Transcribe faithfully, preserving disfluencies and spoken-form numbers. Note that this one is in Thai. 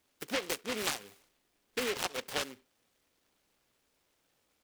พวกเด็กรุ่นใหม่ที่มีความอดทน